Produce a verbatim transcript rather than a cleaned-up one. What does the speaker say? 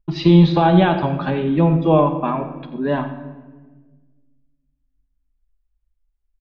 氢酸亚铜可以用作防土料。